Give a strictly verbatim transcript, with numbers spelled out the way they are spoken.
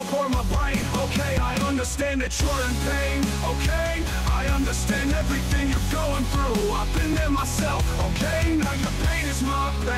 Pour my brain, okay, I understand that you're in pain, okay, I understand everything you're going through, I've been there myself, okay, now your pain is my pain.